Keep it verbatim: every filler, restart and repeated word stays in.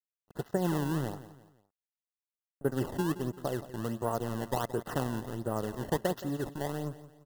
The family meal that received in Christ and when brought in adopted sons and daughters. In fact, actually this morning,